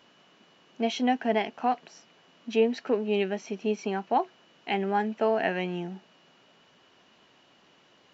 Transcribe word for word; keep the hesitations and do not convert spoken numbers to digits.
National Cadet Corps James Cook University Singapore and Wan Tho Avenue